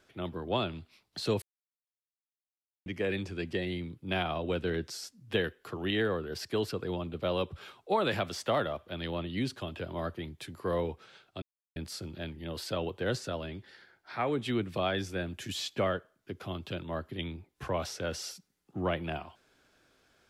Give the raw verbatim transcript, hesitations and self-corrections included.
number one. So to get into the game now, whether it's their career or their skill set they want to develop, or they have a startup and they want to use content marketing to grow and, and you know sell what they're selling, how would you advise them to start the content marketing process right now?